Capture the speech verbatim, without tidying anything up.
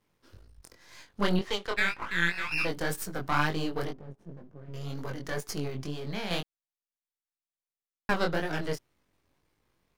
When you think about what it does to the body, what it does to the brain, what it does to your D N A, have a better understanding